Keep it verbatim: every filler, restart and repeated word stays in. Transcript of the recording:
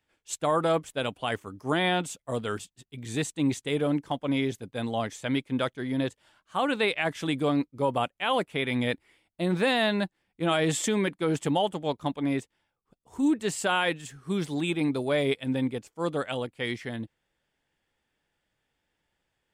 startups that apply for grants? Are there existing state-owned companies that then launch semiconductor units? How do they actually go, go about allocating it? And then, you know, I assume it goes to multiple companies. Who decides who's leading the way and then gets further allocation?